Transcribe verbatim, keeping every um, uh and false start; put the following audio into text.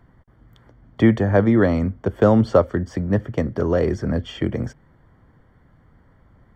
Due to heavy rain, the film suffered significant delays in its shooting.